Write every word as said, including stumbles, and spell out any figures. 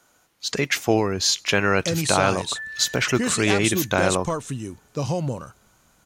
Stage four is generative Any dialogue, size. especially Here's creative the dialogue. Best part for you, the homeowner.